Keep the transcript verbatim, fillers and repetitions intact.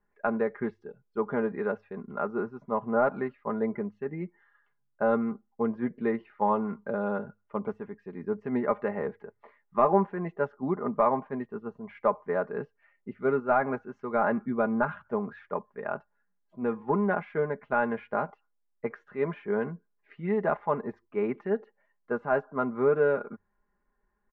an der Küste. So könntet ihr das finden. Also es ist noch nördlich von Lincoln City ähm, und südlich von, äh, von Pacific City, so ziemlich auf der Hälfte. Warum finde ich das gut und warum finde ich, dass das ein Stopp wert ist? Ich würde sagen, das ist sogar ein Übernachtungsstopp wert. Eine wunderschöne kleine Stadt, extrem schön. Viel davon ist gated. Das heißt, man würde